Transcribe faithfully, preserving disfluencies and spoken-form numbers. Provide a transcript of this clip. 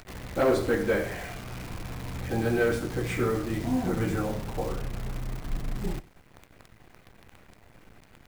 That was a big day. And then there's the picture of the original quarry.